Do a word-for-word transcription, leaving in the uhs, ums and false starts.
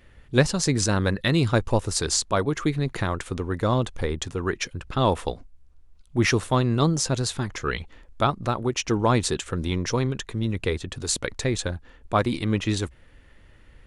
Let us examine any hypothesis by which we can account for the regard paid to the rich and powerful. We shall find none satisfactory but that which derives it from the enjoyment communicated to the spectator by the images of